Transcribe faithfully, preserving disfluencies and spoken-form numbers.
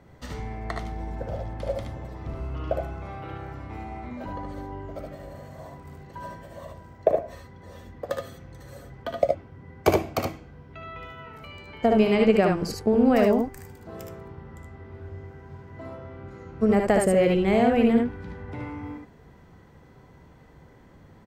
También agregamos un huevo, una taza de harina de avena